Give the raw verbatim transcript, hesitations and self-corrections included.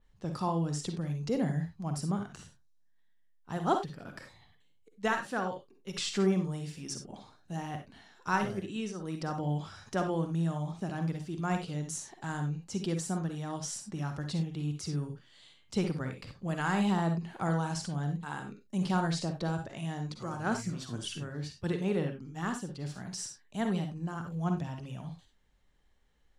The call was to bring dinner once a month. I love to cook. That felt extremely feasible, that I right. could easily double double a meal that I'm going to feed my kids um, to give somebody else the opportunity to take a break. When I had our last one, um, Encounter stepped up and brought oh, us meals first, but it made a massive difference. And we had not one bad meal.